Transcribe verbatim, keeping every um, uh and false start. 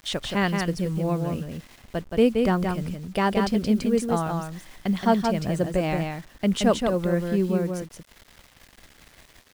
shook hands with him warmly, but big Duncan gathered him into his arms and hugged him as a bear, and choked over a few words.